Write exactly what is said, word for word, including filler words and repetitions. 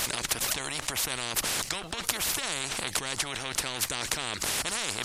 up to thirty percent off. Go book your stay at graduate hotels dot com. And hey,